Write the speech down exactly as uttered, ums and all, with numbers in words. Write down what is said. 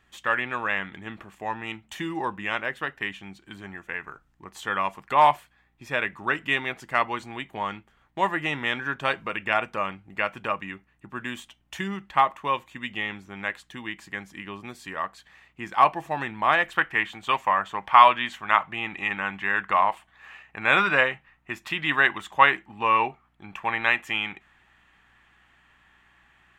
starting a Ram and him performing to or beyond expectations is in your favor. Let's start off with Goff. He's had a great game against the Cowboys in week one. More of a game manager type, but he got it done. He got the W. He produced two top twelve Q B games the next two weeks against the Eagles and the Seahawks. He's outperforming my expectations so far, so apologies for not being in on Jared Goff. At the end of the day, his T D rate was quite low in twenty nineteen.